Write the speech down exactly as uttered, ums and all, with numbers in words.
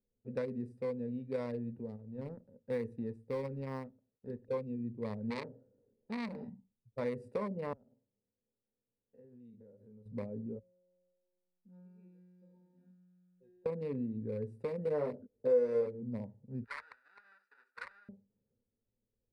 capitali di Estonia, Riga e Lituania. Eh sì, Estonia, Lettonia e Lituania. Fa Estonia e Riga, se non sbaglio. Estonia e Riga. Estonia, eh, no.